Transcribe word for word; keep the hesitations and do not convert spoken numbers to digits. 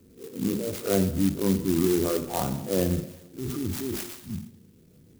I mean, that guy's going through a really hard time. And this is just